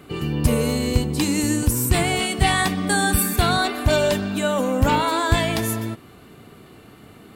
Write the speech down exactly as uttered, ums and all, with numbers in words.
Did you say that the sun hurt your eyes?